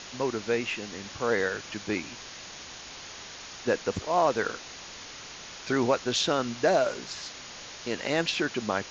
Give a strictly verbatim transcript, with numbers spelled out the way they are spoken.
motivation in prayer to be that the Father, through what the Son does in answer to my